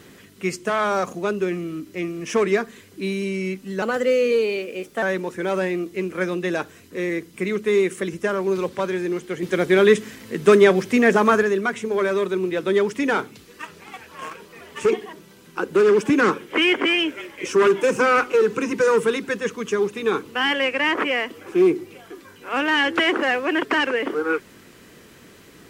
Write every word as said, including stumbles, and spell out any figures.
que está jugando en, en Soria, y la madre está emocionada en, en Redondela. Eh, quería usted felicitar a alguno de los padres de nuestros internacionales. Eh, doña Agustina es la madre del máximo goleador del Mundial. Doña Agustina. ¿Sí? Doña Agustina. Sí, sí. Su Alteza, el Príncipe Don Felipe, te escucha, Agustina. Vale, gracias. Sí. Hola, Alteza, buenas tardes. Buenas